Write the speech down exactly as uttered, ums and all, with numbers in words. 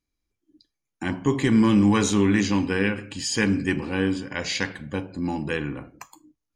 Un Pokémon oiseau légendaire qui sème des braises à chaque battement d'ailes.